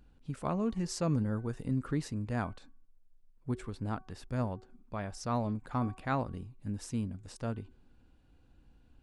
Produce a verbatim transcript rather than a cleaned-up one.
He followed his summoner with increasing doubt, which was not dispelled by a solemn comicality in the scene of the study.